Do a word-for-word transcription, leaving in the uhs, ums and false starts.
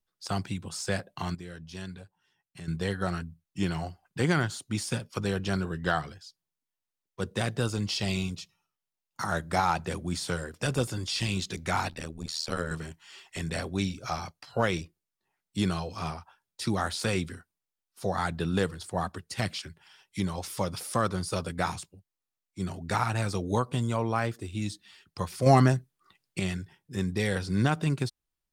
Some people set on their agenda, and they're going to, you know, they're going to be set for their agenda regardless. But that doesn't change our God that we serve. That doesn't change the God that we serve and, and that we uh, pray, you know, uh, to our Savior for our deliverance, for our protection, you know, for the furtherance of the gospel. You know, God has a work in your life that he's performing, and then there's nothing can